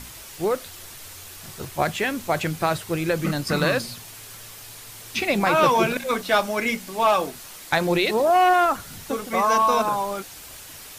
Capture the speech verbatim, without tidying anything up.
Good. Să facem, facem task-urile, bineînțeles. Cine-i mai plăcut? Aoleu, ce-a murit, wow! Ai murit? Oh! Surprinzător!